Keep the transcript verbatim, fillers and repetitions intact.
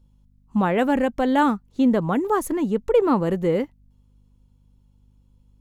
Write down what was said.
மழை வர்றப்பல்லாம் இந்த மண் வாசனை எப்படிம்மா வருது?